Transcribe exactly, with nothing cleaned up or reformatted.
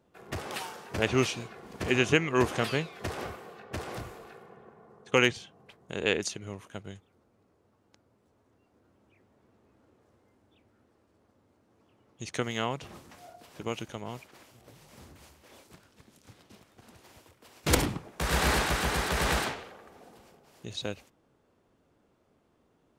Wait, who's... Is it him roof camping? It's correct. Uh, it's him roof camping. He's coming out. He's about to come out. He's dead.